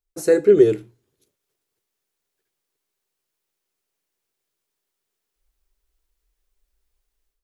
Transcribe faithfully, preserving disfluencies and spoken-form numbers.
série primeiro.